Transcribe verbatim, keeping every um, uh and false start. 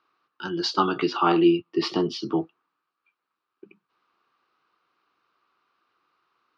and the stomach is highly distensible.